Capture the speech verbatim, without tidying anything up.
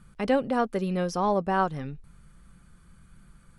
I don't doubt that he knows all about him.